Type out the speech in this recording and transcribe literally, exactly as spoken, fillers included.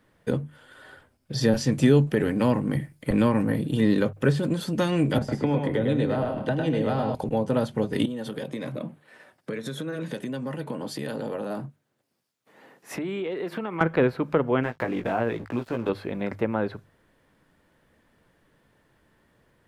Se ha sentido, pero enorme, enorme. Y los precios no son tan así como que tan elevados, tan elevados como otras proteínas o creatinas, ¿no? Pero eso es una de las creatinas más reconocidas, la verdad. Sí, e- es una marca de súper buena calidad, incluso en los, en el tema de